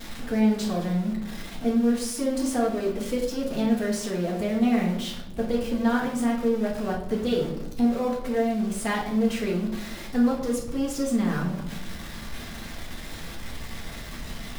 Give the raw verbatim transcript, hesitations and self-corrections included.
grandchildren and were soon to celebrate the fiftieth anniversary of their marriage, but they could not exactly recollect the date, and old Granny sat in the tree and looked as pleased as now.